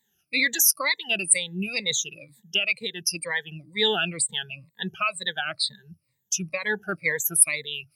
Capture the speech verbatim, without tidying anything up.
You're describing it as a new initiative dedicated to driving real understanding and positive action to better prepare society